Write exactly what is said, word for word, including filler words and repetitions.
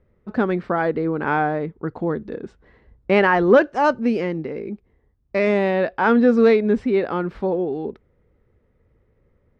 Upcoming Friday when I record this. And I looked up the ending. And I'm just waiting to see it unfold.